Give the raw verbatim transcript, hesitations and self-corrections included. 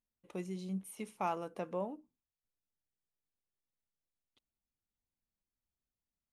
Depois a gente se fala, tá bom?